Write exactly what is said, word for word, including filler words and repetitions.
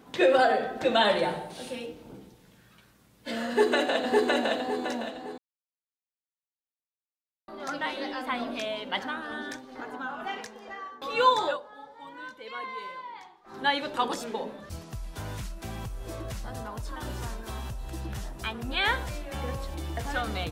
그 말, 그 말이야. 오케이. 온라인 사인회 마지막. 마지막. 귀여워. 오늘 대박이에요. 나 이거 타고 싶어. 나도 나고 친하게 살아. 안녕. 그렇죠. 처음에.